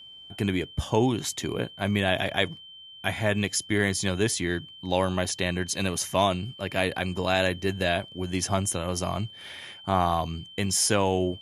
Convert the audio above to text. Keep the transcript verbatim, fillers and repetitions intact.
going to be opposed to it. I mean, I, I I had an experience, you know, this year lowering my standards, and it was fun. Like I, I'm glad I did that with these hunts that I was on. Um, and so